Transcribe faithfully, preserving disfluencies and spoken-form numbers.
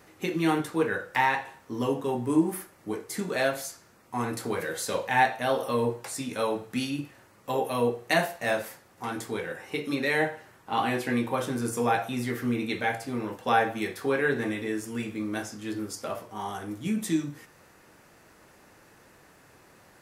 hit me on Twitter at LocoBooth with two F's on Twitter. So at L O C O B O O F F on Twitter. Hit me there. I'll answer any questions. It's a lot easier for me to get back to you and reply via Twitter than it is leaving messages and stuff on YouTube.